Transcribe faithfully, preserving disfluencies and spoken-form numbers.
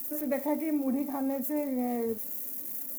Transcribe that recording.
तो देखा कि मुढ़ी खाने से